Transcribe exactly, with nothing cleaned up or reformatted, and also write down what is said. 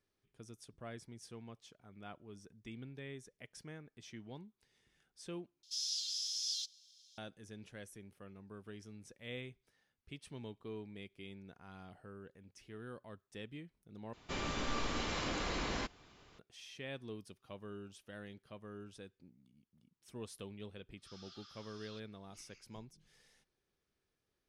because it surprised me so much, and that was Demon Days X-Men issue one. So that is interesting for a number of reasons. A, Peach Momoko making uh, her interior art debut in the Marvel. Shed loads of covers, variant covers. It, throw a stone, you'll hit a Peach Momoko cover really in the last six months.